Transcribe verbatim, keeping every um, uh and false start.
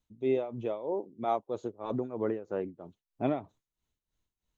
भी आप जाओ, मैं आपको सिखा दूंगा बढ़िया सा एकदम, है ना।